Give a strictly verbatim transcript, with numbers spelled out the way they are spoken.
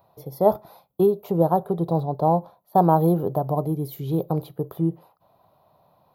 nécessaire et tu verras que de temps en temps, ça m'arrive d'aborder des sujets un petit peu plus